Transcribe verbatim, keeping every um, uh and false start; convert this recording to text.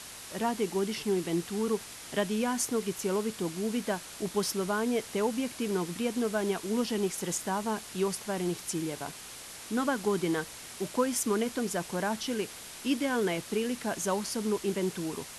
Rade godišnju inventuru radi jasnog i cjelovitog uvida u poslovanje te objektivnog vrijednovanja uloženih sredstava i ostvarenih ciljeva. Nova godina u kojoj smo netom zakoračili idealna je prilika za osobnu inventuru.